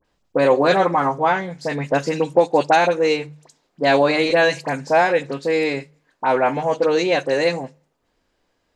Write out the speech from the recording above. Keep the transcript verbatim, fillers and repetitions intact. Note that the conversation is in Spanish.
Pero bueno, hermano Juan, se me está haciendo un poco tarde, ya voy a ir a descansar, entonces hablamos otro día, te dejo.